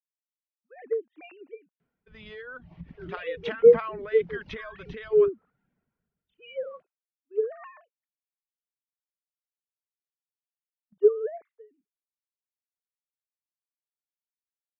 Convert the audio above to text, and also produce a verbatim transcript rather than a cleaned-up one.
The year, tell you ten pound laker tail to tail with